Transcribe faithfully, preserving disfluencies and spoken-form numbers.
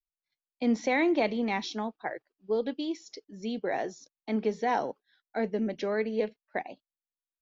In Serengeti National Park, wildebeest, zebras, and gazelle are the majority of prey.